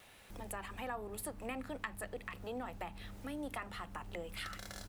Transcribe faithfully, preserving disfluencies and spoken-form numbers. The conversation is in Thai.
มันจะทำให้เรารู้สึกแน่นขึ้นอาจจะอึดอัดนิดหน่อยแต่ไม่มีการผ่าตัดเลยค่ะ